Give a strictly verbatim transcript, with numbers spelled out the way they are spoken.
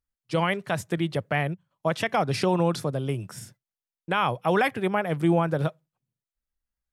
join Custody Japan, or check out the show notes for the links. Now, I would like to remind everyone that